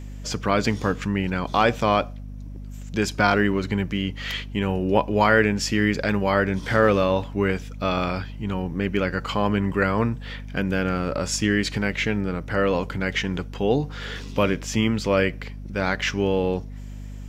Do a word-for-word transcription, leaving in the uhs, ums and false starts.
Surprising part for me. Now, I thought this battery was going to be, you know, wired in series and wired in parallel with, uh, you know, maybe like a common ground and then a, a series connection and then a parallel connection to pull. But it seems like the actual